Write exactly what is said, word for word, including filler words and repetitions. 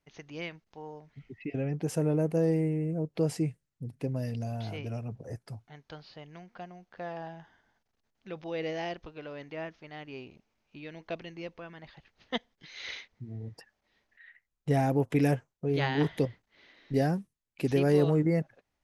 ese tiempo. Sí, realmente esa la lata de auto así, el tema de la, de Sí, los repuestos. entonces nunca, nunca lo pude heredar porque lo vendía al final y, y yo nunca aprendí después a manejar. Pucha. Ya, pues Pilar, oye, un Ya, gusto. Ya, que te sí, vaya pues, muy bien.